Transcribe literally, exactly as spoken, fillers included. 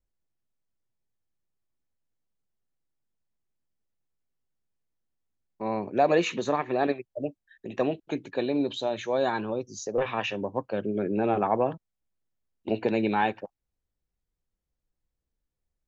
اه لا ماليش بصراحه في الانمي. انت ممكن انت ممكن تكلمني بصراحه شويه عن هوايه السباحه عشان بفكر ان إن انا العبها. ممكن اجي معاك.